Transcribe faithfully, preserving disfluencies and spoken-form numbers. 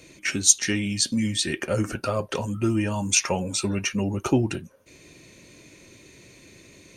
features Gee's music overdubbed on Louis Armstrong's original recording.